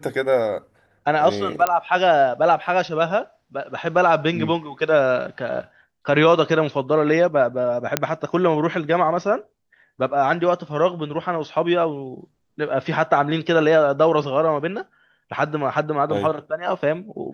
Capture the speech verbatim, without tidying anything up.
انت كده انا اصلا يعني. بلعب حاجه بلعب حاجه شبهها، ب- بحب العب بينج مم. بونج وكده، ك كرياضه كده مفضله ليا. ب... ب... بحب حتى كل ما بروح الجامعه مثلا، ببقى عندي وقت فراغ، بنروح انا واصحابي، او نبقى في حتى عاملين كده اللي هي دوره صغيره ما بيننا لحد ما لحد ما عاد ايوه. المحاضره الثانيه، فاهم؟